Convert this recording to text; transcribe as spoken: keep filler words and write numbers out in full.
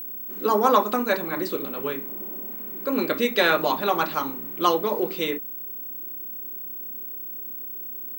เราว่าเราก็ตั้งใจทำงานที่สุดแล้วนะเว้ยก็เหมือนกับที่แกบอกให้เรามาทำเราก็โอเค